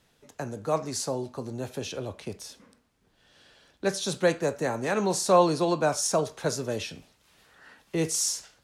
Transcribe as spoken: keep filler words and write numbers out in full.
and the godly soul called the Nefesh Elokit. Let's just break that down. The animal soul is all about self-preservation. It's